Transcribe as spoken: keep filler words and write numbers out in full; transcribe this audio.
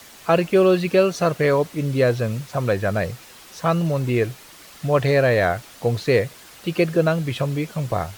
आर्किअलजिकेल survey of इन्डियाजों सामलायजानाय सान मन्दिर, मधेराया गंसे टिकेट गोनां बिसम्बि खाम्फा।